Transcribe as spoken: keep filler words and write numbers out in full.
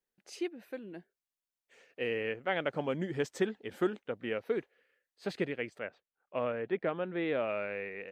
Tippe følgende? Øh, hver gang der kommer en ny hest til, et føl, der bliver født, så skal det registreres. Og det gør man ved at